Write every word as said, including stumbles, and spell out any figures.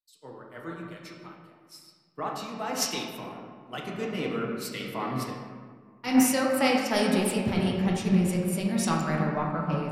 or wherever you get your podcasts. Brought to you by State Farm. Like a good neighbor, State Farm is there. I'm so excited to tell you JCPenney country music singer-songwriter Walker Hayes